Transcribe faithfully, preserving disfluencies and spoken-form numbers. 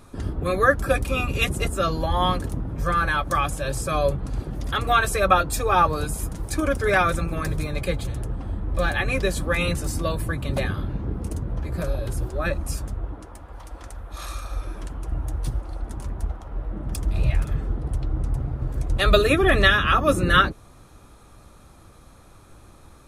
When we're cooking, it's it's a long, drawn out process. So I'm going to say about two hours, two to three hours I'm going to be in the kitchen. But I need this rain to slow freaking down. Because what? Yeah. And believe it or not, I was not